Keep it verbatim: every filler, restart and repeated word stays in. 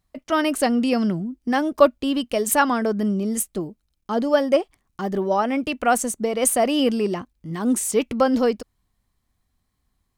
Electronics ಅಂಗ್ಡಿಯವ್ನು ನಂಗ್ ಕೊಟ್ TV ಕೆಲ್ಸ ಮಾಡೋದನ್ ನಿಲ್ಲಿಸ್ತು, ಅದು ಅಲ್ದೇ ಅದ್ರ್ ವಾರಂಟಿ ಪ್ರಾಸೆಸ್ ಬೇರೆ ಸರಿ ಇರ್ಲಿಲ್ಲ, ನಂಗ್ ಸಿಟ್ ಬಂದ್ಹೋಯ್ತು.